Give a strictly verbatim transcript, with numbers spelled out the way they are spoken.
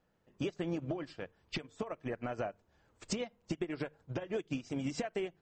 если не больше, чем сорок лет назад, в те, теперь уже далекие семидесятые,